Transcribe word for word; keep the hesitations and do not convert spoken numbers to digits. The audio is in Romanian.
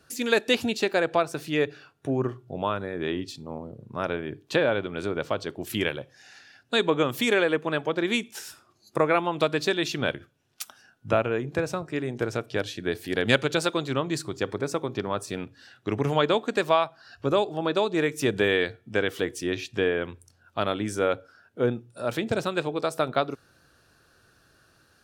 chestiunile tehnice care par să fie pur umane de aici, nu are, ce are Dumnezeu de a face cu firele? Noi băgăm firele, le punem potrivit, programăm toate cele și merg. Dar interesant că el e interesat chiar și de fire. Mi-ar plăcea să continuăm discuția, puteți să continuați în grupuri. Vă mai dau câteva, vă, dau, vă mai dau o direcție de, de reflexie și de analiză. În, ar fi interesant de făcut asta în cadrul